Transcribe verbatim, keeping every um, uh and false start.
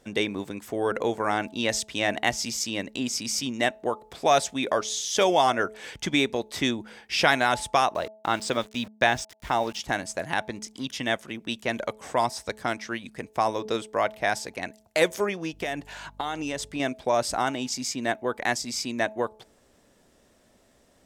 Sunday moving forward over on E S P N, S E C, and A C C Network Plus. We are so honored to be able to shine a spotlight on some of the best college tennis that happens each and every weekend across the country. You can follow those broadcasts again every weekend on E S P N Plus, on A C C Network, S E C Network Plus.